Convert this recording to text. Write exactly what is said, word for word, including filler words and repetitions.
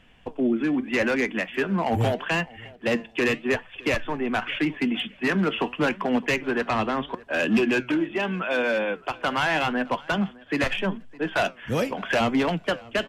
opposé au dialogue avec la Chine. On ouais. comprend la, que la diversification des marchés, c'est légitime, là, surtout dans le contexte de dépendance. Euh, le, le deuxième euh, partenaire en importance, c'est la Chine. C'est ça. Oui. Donc, c'est environ quatre